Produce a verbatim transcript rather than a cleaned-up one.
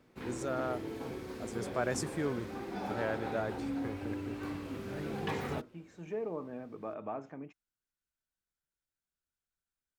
Exato. Às vezes parece filme, na realidade. O que isso gerou, né? Basicamente